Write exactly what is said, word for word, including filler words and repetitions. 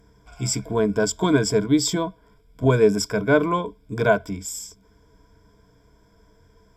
Y si cuentas con el servicio, puedes descargarlo gratis.